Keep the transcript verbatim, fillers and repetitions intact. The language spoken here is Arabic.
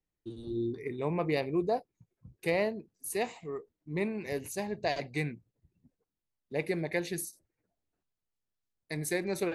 ال- اللي هم بيعملوه ده كان سحر من السحر بتاع الجن، لكن ما كانش س- ان سيدنا